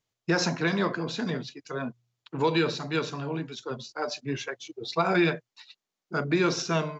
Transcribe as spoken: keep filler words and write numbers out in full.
Ja sam krenio kao seniorski trener. Vodio sam, bio sam na olimpijskoj reprezentaciji bivše ex Jugoslavije. Bio sam